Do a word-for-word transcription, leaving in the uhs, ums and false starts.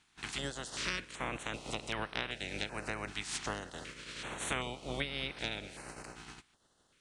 users had content that they were editing that would then would be stranded. So we um,